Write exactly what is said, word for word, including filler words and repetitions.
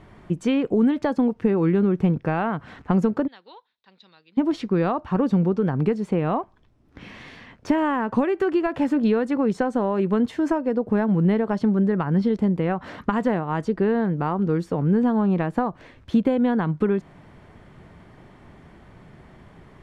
이지 오늘자 선고표에 올려놓을 테니까 방송 끝나고 당첨 확인해보시고요. 바로 정보도 남겨주세요. 자, 거리두기가 계속 이어지고 있어서 이번 추석에도 고향 못 내려가신 분들 많으실 텐데요. 맞아요. 아직은 마음 놓을 수 없는 상황이라서 비대면 안부를